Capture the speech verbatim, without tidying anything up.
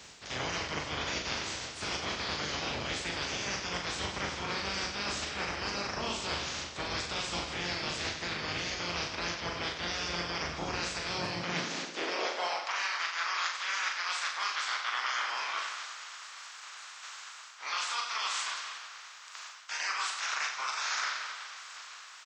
Nosotros tenemos que recordar